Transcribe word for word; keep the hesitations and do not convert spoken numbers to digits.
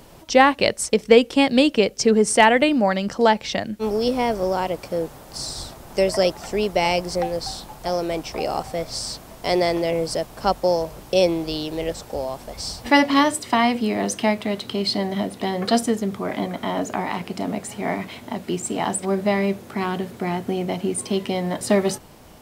jackets if they can't make it to his Saturday morning collection. We have a lot of coats. There's like three bags in this elementary office, and then there's a couple in the middle school office. For the past five years, character education has been just as important as our academics here at B C S. We're very proud of Bradley that he's taken service